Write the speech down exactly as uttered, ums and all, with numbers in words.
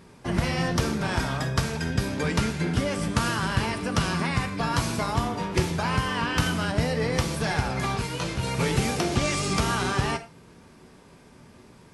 Hand them out. Well, you can kiss my ass till my hat pops off. Goodbye, I'm headed south. Well, you can kiss my ass.